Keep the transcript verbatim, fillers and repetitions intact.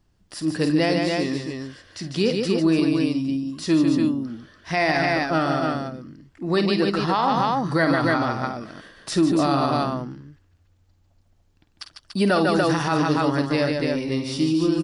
some connections to get to Wendy to have um, Wendy to call Grandma Holla to um, you know, Holla was on her deathbed and she was